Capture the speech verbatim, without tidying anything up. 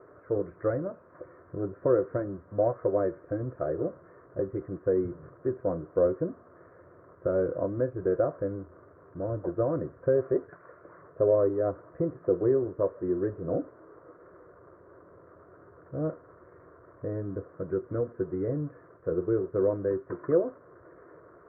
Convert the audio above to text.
Short streamer with for a friend's microwave turntable. As you can see, this one's broken, so I measured it up and my design is perfect. So I uh, pinched the wheels off the original, right, and I just melted the end so the wheels are on there secure.